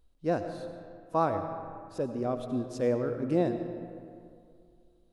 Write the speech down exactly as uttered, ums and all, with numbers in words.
"Yes, fire," said the obstinate sailor again.